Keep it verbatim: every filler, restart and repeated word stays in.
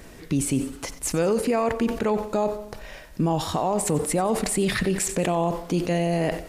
bin seit zwölf Jahren bei ProCap, mache Sozialversicherungsberatungen,